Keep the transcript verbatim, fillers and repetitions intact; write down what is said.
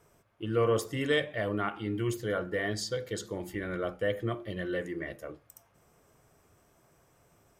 Il loro stile è una industrial dance che sconfina nella techno e nell'heavy metal.